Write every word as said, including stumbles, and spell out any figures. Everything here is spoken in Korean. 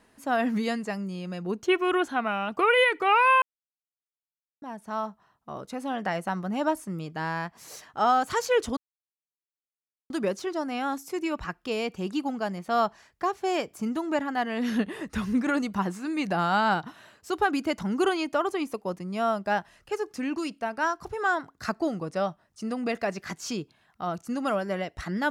위원장님의 모티브로 삼아 꼬리에 꼬! 마서 어, 최선을 다해서 한번 해봤습니다. 어, 사실 저도 며칠 전에요. 스튜디오 밖에 대기 공간에서 카페 진동벨 하나를 덩그러니 봤습니다. 소파 밑에 덩그러니 떨어져 있었거든요. 그러니까 계속 들고 있다가 커피만 갖고 온 거죠. 진동벨까지 같이. 어, 진동벨 원래 봤나